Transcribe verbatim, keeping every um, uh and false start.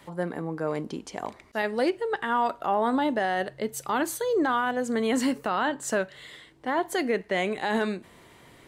of them and we'll go in detail. So I've laid them out all on my bed. It's honestly not as many as I thought, so that's a good thing. Um,